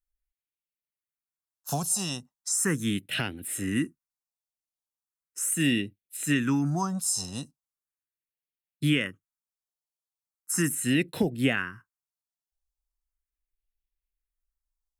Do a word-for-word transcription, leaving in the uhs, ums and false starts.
夫子適宜堂詞。四、子路問之。言：子之曲也。